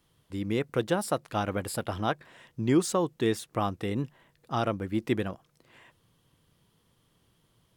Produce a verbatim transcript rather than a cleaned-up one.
දීමේ ප්‍රජාසත්කාර වැඩසටහනක් New south Wales ප්‍රාන්තයෙන් ආරම්භ වී තිබෙනවා.